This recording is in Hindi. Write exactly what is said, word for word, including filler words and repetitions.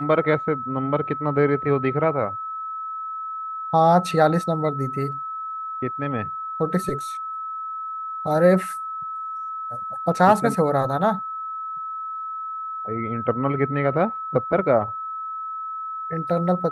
नंबर कैसे, नंबर कितना दे रही थी वो दिख रहा था? हाँ, छियालीस नंबर दी थी। कितने में? Forty six. अरे, पचास में कितने? से हो रहा था ना। इंटरनल कितने का था? सत्तर का? इंटरनल